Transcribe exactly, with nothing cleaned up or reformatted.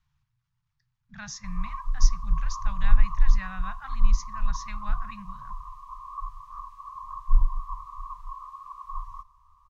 Recentment ha sigut restaurada i traslladada a l'inici de la seua avinguda.